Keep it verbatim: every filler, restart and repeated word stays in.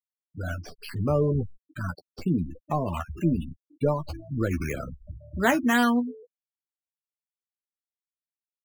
That's Simone at T R E dot radio. Right now.